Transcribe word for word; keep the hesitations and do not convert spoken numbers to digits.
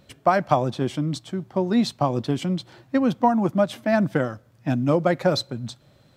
By politicians to police politicians, it was born with much fanfare and no bicuspids.